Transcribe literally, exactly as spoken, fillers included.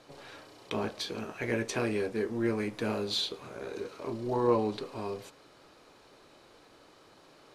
But uh, I got to tell you, it really does uh, a world of